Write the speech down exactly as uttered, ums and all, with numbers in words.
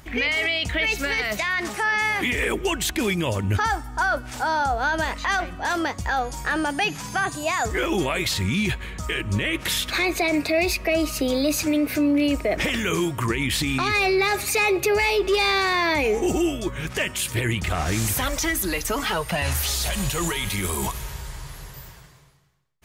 Merry Christmas. Christmas Santa. Yeah, what's going on? Oh, oh, oh, I'm an elf, I'm an elf. I'm a big fuzzy elf. Oh, I see. Uh, next. Hi, Santa. It's Gracie, listening from Rupert. Hello, Gracie. I love Santa Radio. Oh, that's very kind. Santa's Little Helpers. Santa Radio.